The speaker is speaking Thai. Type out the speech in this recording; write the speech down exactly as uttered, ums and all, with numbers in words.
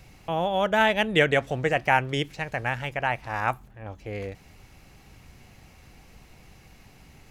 อ๋อได้งั้นเดี๋ยวเดี๋ยวผมไปจัดการบีฟช่างแต่งหน้าให้ก็ได้ครับโอเค